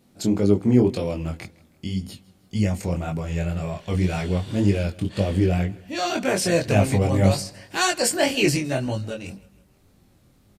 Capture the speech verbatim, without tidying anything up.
azok mióta vannak így, ilyen formában jelen a, a világban? Mennyire tudta a világ? Ja, persze értem, mit mondasz. Hát ezt nehéz innen mondani.